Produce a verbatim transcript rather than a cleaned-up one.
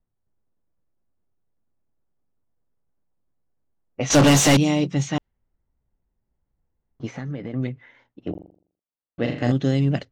Eso pensaría y pensar, quizás meterme y ver canuto de mi parte.